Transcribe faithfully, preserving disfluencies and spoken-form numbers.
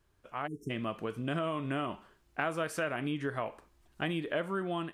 I came up with. No, no. As I said, I need your help. I need everyone